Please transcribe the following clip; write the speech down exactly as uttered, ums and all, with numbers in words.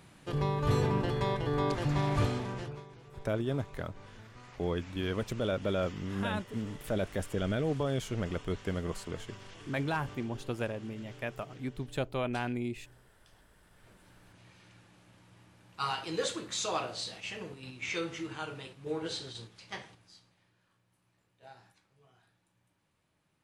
Te ilyenekkel? Hogy, vagy csak bele, bele hát, feledkeztél a melóba, és meglepődtél, meg rosszul esik. Meg látni most az eredményeket a YouTube csatornán is. Uh, in this week's sawdust session, we showed you how to make mortises and tenons.